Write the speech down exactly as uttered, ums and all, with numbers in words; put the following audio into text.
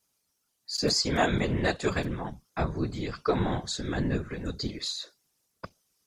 Ceci m'amène naturellement à vous dire comment se manœuvre le Nautilus.